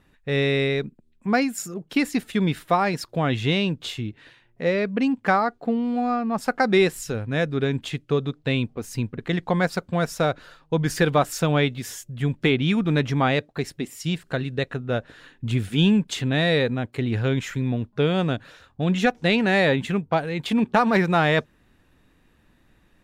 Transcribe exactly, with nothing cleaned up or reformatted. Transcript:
Eh, mas o que esse filme faz com a gente é brincar com a nossa cabeça, né, durante todo o tempo, assim, porque ele começa com essa observação aí de, s- de um período, né, de uma época específica, ali década de vinte, né, naquele rancho em Montana, onde já tem, né, a gente não, pa- a gente não tá mais na época